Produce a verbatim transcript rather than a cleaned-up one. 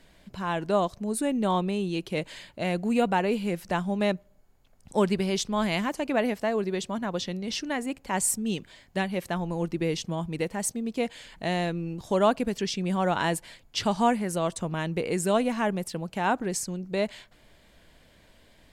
پرداخت موضوع نامه‌ایه که گویا برای هفدهم اردیبهشت ماهه، حتی اگه برای هفدهم اردیبهشت ماه نباشه، نشون از یک تصمیم در هفدهم اردیبهشت ماه میده. تصمیمی که خوراک پتروشیمی ها را از چهار هزار تومان به ازای هر متر مکعب رسوند به